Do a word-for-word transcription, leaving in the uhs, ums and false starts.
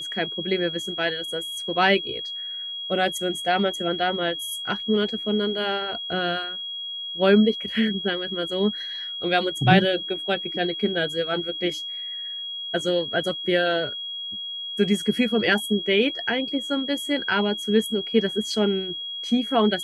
ist kein Problem, wir wissen beide, dass das vorbeigeht. Oder als wir uns damals, wir waren damals acht Monate voneinander äh, räumlich getrennt, sagen wir es mal so. Und wir haben uns mhm. beide gefreut wie kleine Kinder. Also wir waren wirklich, also als ob wir so dieses Gefühl vom ersten Date eigentlich so ein bisschen, aber zu wissen, okay, das ist schon tiefer und das